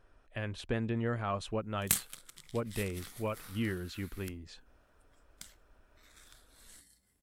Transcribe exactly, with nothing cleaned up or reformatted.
and spend in your house what nights, what days, what years you please.